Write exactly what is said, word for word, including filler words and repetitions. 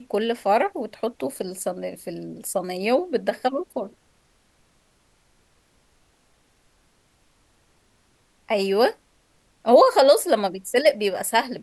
كل فرع وتحطه في الصينية في الصينية وبتدخله الفرن. ايوه. هو خلاص لما بيتسلق بيبقى سهل.